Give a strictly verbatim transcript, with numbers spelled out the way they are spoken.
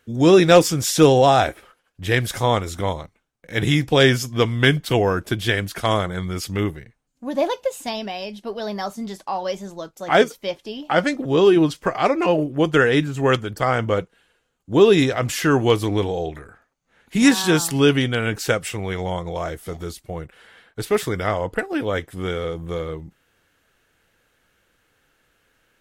Willie Nelson's still alive. James Caan is gone. And he plays the mentor to James Caan in this movie. Were they like the same age, but Willie Nelson just always has looked like I, he's fifty? I think Willie was, pro- I don't know what their ages were at the time, but Willie, I'm sure, was a little older. He's wow. just living an exceptionally long life at this point, especially now. Apparently, like, the, the,